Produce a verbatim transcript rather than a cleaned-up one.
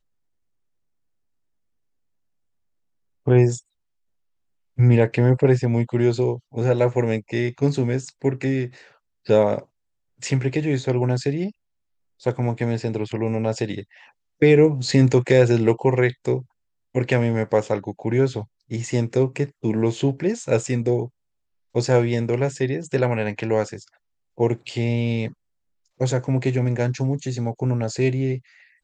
Pues mira que me parece muy curioso, o sea, la forma en que consumes, porque, o sea, siempre que yo he visto alguna serie, o sea, como que me centro solo en una serie, pero siento que haces lo correcto porque a mí me pasa algo curioso y siento que tú lo suples haciendo, o sea, viendo las series de la manera en que lo haces, porque, o sea, como que yo me engancho muchísimo con una serie